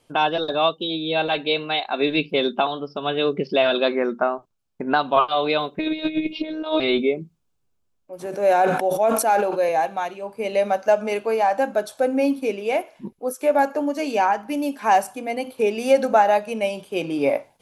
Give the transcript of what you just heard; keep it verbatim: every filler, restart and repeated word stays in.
अंदाजा लगाओ कि ये वाला गेम मैं अभी भी खेलता हूँ तो समझो किस लेवल का खेलता हूँ। इतना बड़ा हो गया हूँ फिर भी अभी भी खेल रहा हूँ यही गेम। मुझे तो यार बहुत साल हो गए यार मारियो खेले, मतलब मेरे को याद है बचपन में ही खेली है। उसके बाद तो मुझे याद भी नहीं खास कि मैंने खेली है दोबारा कि नहीं खेली है।